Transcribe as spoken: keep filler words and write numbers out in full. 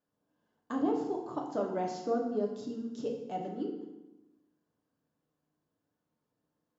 are there food courts or restaurant near Kim Keat Avenue